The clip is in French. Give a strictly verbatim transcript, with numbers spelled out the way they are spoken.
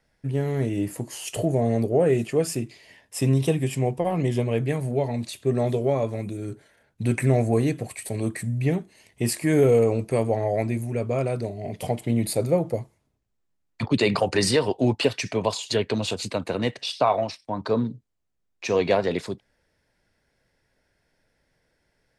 bien et il faut que je trouve un endroit. Et tu vois, c'est c'est nickel que tu m'en parles, mais j'aimerais bien voir un petit peu l'endroit avant de, de te l'envoyer pour que tu t'en occupes bien. Est-ce que euh, on peut avoir un rendez-vous là-bas, là, dans trente minutes, ça te va ou pas? Écoute, avec grand plaisir. Ou au pire, tu peux voir directement sur le site internet j't'arrange point com. Tu regardes, il y a les photos.